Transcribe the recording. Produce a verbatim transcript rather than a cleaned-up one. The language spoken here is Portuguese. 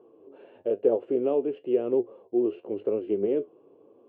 Até ao final deste ano, os constrangimentos